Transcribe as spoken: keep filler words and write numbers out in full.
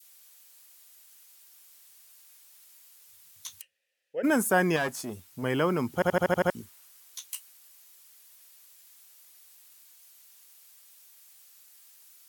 Wannan saniya ce mai launin fari.